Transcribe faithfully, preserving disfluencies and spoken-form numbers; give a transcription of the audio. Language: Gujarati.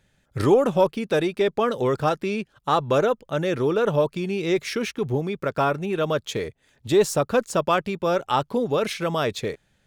રોડ હોકી તરીકે પણ ઓળખાતી આ બરફ અને રોલર હોકીની એક શુષ્ક ભૂમિ પ્રકારની રમત છે, જે સખત સપાટી પર આખું વર્ષ રમાય છે.